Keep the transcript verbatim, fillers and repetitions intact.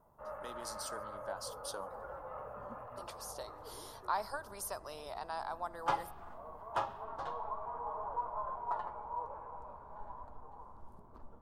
maybe isn't serving you best, so... Interesting. I heard recently, and I, I wonder what you're...